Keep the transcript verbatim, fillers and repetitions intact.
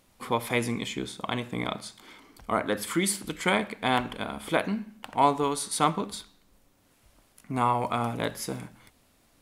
for phasing issues or anything else. All right, let's freeze the track and uh, flatten all those samples. Now uh, let's uh,